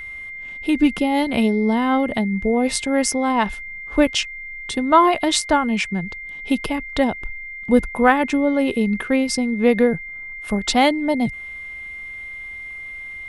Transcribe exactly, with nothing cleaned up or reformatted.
He began a loud and boisterous laugh, which, to my astonishment, he kept up, with gradually increasing vigor, for ten minutes.